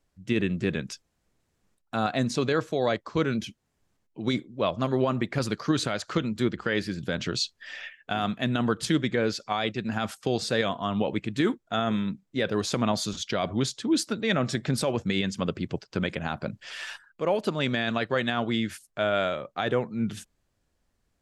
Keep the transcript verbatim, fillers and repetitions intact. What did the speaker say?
did and didn't. Uh, and so therefore I couldn't, we, well, number one, because of the crew size, couldn't do the craziest adventures. Um, and number two, because I didn't have full say on, on what we could do. Um, yeah, there was someone else's job who was, who was the, you know, to consult with me and some other people to, to make it happen. But ultimately, man, like right now we've, uh, I don't,